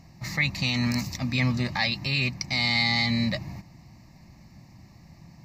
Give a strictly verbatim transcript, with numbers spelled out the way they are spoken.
freaking B M W i eight, and